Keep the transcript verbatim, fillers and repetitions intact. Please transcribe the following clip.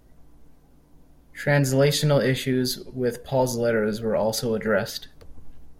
Translational issues with Paul's letters were also addressed.